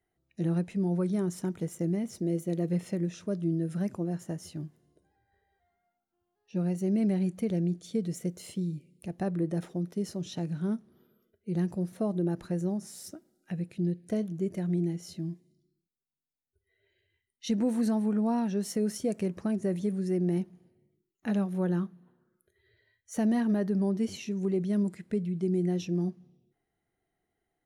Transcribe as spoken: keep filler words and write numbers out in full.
Elle aurait pu m'envoyer un simple S M S, mais elle avait fait le choix d'une vraie conversation. J'aurais aimé mériter l'amitié de cette fille, capable d'affronter son chagrin et l'inconfort de ma présence avec une telle détermination. J'ai beau vous en vouloir, je sais aussi à quel point Xavier vous aimait. Alors voilà. Sa mère m'a demandé si je voulais bien m'occuper du déménagement.